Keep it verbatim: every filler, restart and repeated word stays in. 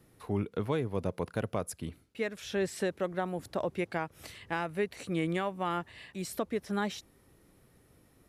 Hul, wojewoda podkarpacki. Pierwszy z programów to opieka wytchnieniowa i sto piętnaście